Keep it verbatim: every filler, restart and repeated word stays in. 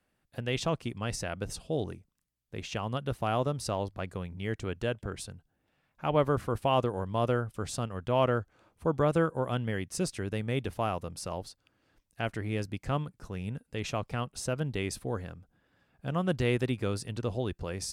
And they shall keep my Sabbaths holy. They shall not defile themselves by going near to a dead person. However, for father or mother, for son or daughter, for brother or unmarried sister, they may defile themselves. After he has become clean, they shall count seven days for him. And on the day that he goes into the holy place,